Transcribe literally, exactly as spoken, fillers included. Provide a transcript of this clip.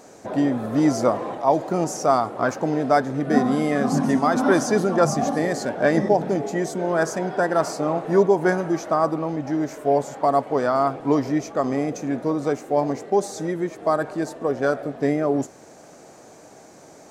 que visa alcançar as comunidades ribeirinhas que mais precisam de assistência, é importantíssimo essa integração e o governo do estado não mediu esforços para apoiar logisticamente de todas as formas possíveis para que esse projeto tenha o